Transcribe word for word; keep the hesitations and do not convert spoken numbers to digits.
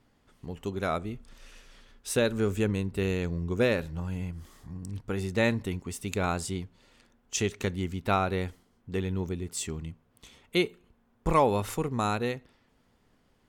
molto gravi, serve ovviamente un governo e il presidente in questi casi cerca di evitare delle nuove elezioni e prova a formare